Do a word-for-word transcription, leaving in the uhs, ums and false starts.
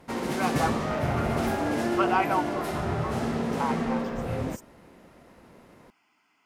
That, that was, but I don't.